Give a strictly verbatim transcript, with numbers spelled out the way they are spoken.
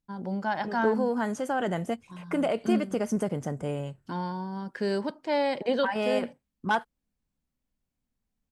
아, 뭔가 약간, 노후한 시설의 냄새? 근데 아, 액티비티가 음, 진짜 괜찮대. 아, 그 호텔, 아예 리조트? 맛,